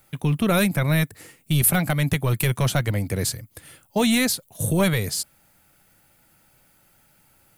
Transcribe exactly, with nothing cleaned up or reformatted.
cultura de Internet y francamente cualquier cosa que me interese. Hoy es jueves.